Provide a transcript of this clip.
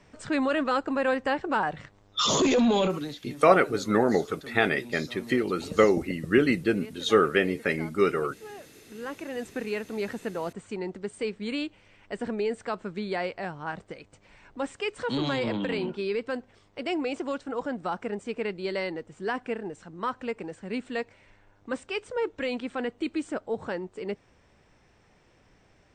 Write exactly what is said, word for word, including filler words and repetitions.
Goeiemôre en welkom by Radio Tygerberg. He thought it was normal to panic and to feel as though he really didn't deserve anything good or... Lekker en inspirerend om jou gister daar te sien en te besef, hierdie is 'n gemeenskap vir wie jy 'n hart het. Maar skets gou vir my 'n prentjie, jy weet, want ek dink mense word vanoggend wakker in sekere dele en dit is lekker en dit is gemaklik en dit is gerieflik. Maar skets my 'n prentjie van 'n tipiese oggend en 'n